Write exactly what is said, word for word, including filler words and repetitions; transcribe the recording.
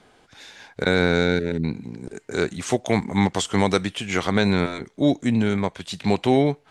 Euh, euh, il faut qu'on, moi, parce que moi d'habitude je ramène euh, ou une ma petite moto